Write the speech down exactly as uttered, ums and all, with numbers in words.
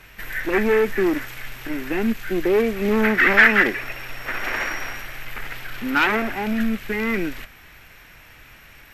Here to present today's news in English. Nine enemy planes